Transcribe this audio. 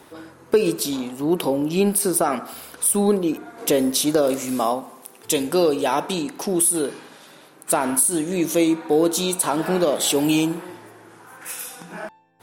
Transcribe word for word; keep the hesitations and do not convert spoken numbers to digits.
背脊如同鹰翅上梳理整齐的羽毛，整个崖壁酷似展翅欲飞、搏击长空的雄鹰。